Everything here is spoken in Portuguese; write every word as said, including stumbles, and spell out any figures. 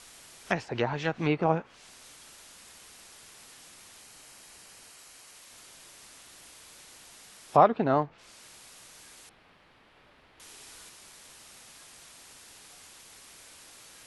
Essa guerra já meio que ela... Claro que não.